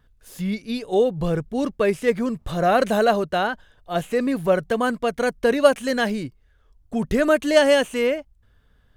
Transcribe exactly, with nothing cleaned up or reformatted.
C E ओ भरपूर पैसे घेऊन फरार झाला होता असे मी वर्तमानपत्रात तरी वाचले नाही. कुठे म्हटले आहे असे?